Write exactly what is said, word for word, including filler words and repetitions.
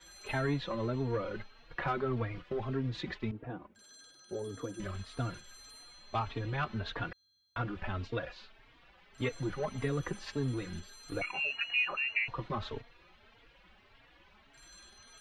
carries on a level road a cargo weighing four hundred sixteen pounds, four hundred twenty-nine stone, but in a mountainous country, one hundred pounds less. Yet with what delicate slim limbs, with a of muscle.